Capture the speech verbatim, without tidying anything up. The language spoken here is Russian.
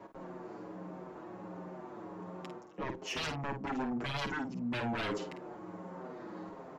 О чем мы будем говорить, блядь?